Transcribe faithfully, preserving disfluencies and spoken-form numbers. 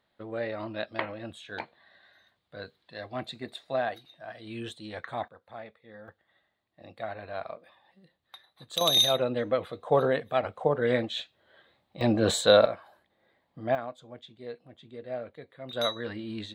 away on that metal insert. But uh, once it gets flat, I use the uh, copper pipe here and got it out. It's only held on there about a quarter, about a quarter inch in this uh, mount. So once you get once you get out, it comes out really easy.